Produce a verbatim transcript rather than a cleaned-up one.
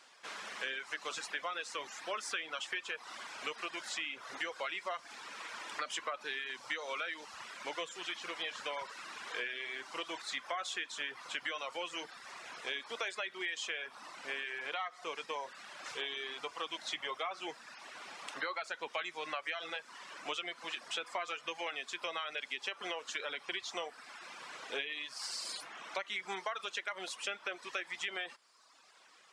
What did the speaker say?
wykorzystywane są w Polsce i na świecie do produkcji biopaliwa, na przykład biooleju. Mogą służyć również do produkcji paszy czy, czy bionawozu. Tutaj znajduje się reaktor do, do produkcji biogazu. Biogaz jako paliwo odnawialne możemy przetwarzać dowolnie, czy to na energię cieplną, czy elektryczną. Z takim bardzo ciekawym sprzętem tutaj widzimy